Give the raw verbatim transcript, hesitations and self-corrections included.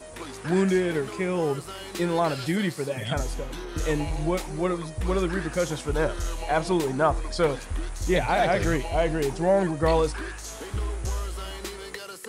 wounded or killed in the line of duty for that yeah. kind of stuff. And what what was what are the repercussions for them? Absolutely nothing. So, yeah, I, I agree. I agree. It's wrong regardless.